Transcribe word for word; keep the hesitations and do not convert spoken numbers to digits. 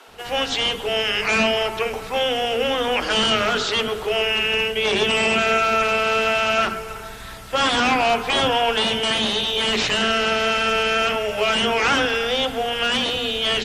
أنفسكم أو تخفوه يحاسبكم به الله فيغفر لمن يشاء ويعذب من